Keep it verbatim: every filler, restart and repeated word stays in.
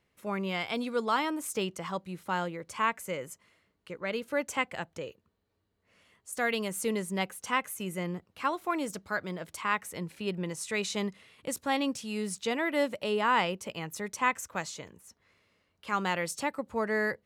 California, and you rely on the state to help you file your taxes. Get ready for a tech update. Starting as soon as next tax season, California's Department of Tax and Fee Administration is planning to use generative A I to answer tax questions. CalMatters tech reporter